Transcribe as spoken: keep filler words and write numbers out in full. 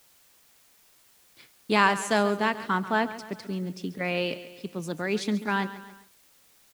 Yeah, so that conflict between the Tigray People's Liberation Front